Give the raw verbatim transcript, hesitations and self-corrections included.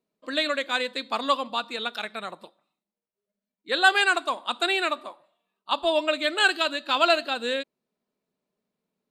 பிள்ளைகளுடைய காரியத்தை பரலோகம் பார்த்து எல்லாம் கரெக்டாக நடத்தும், எல்லாமே நடத்தும், அத்தனையும் நடத்தும். அப்போ உங்களுக்கு என்ன இருக்காது? கவலை இருக்காது.